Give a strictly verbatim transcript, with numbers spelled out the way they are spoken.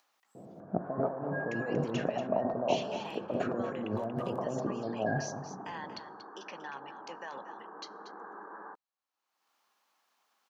During the trade revolution, it promoted economic links and economic development.